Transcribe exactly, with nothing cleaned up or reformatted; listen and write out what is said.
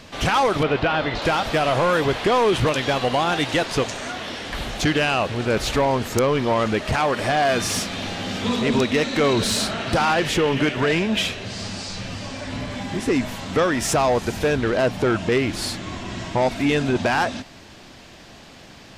Coward with a diving stop. Got to hurry with goes running down the line. He gets him. Two down. With that strong throwing arm that Coward has, able to get Ghost. Dive, showing good range. He's a very solid defender at third base. Off the end of the bat.